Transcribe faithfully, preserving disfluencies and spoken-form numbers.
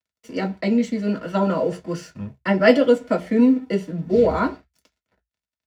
ja eigentlich wie so ein Saunaaufguss. Mhm. Ein weiteres Parfüm ist Boa.